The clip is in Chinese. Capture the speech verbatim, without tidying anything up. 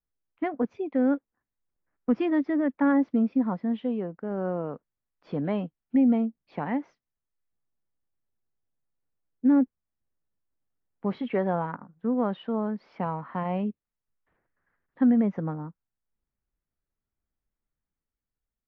哎，我记得我记得这个大 S 明星好像是有个姐妹妹妹小 S，那我是觉得啦，如果说小孩他妹妹怎么了？